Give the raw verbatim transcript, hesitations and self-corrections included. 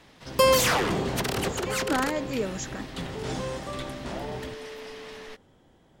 Смешная девушка.